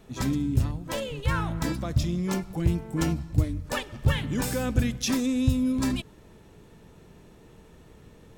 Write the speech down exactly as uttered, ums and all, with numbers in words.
Miau, miau. E o patinho quen, quen, quen, quen, quen. E o cabritinho